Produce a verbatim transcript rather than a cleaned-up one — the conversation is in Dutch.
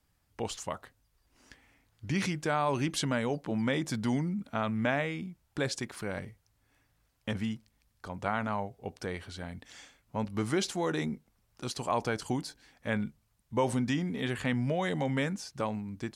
postvak. Digitaal riep ze mij op om mee te doen aan Mei Plasticvrij. En wie kan daar nou op tegen zijn? Want bewustwording, dat is toch altijd goed. En bovendien is er geen mooier moment dan dit